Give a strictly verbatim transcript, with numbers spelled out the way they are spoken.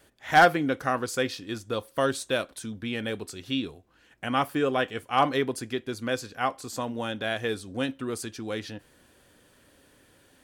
having the conversation is the first step to being able to heal. And I feel like if I'm able to get this message out to someone that has went through a situation,